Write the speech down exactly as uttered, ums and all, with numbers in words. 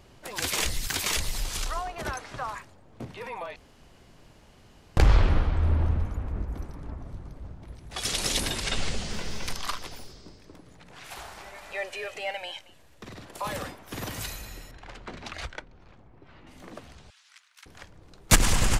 Throwing an Arc Star. Giving my... You're in view of the enemy. Firing.